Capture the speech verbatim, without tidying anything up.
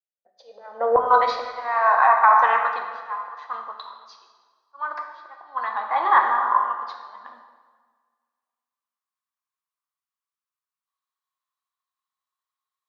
জি, বা আমরা অন্য দেশের আ আ কালচার এর প্রতি বেশি আকর্ষণ বোধ করছি। তোমারও তো সেরকম মনে হয়, তাই না? না অন্য কিছু মনে হয়?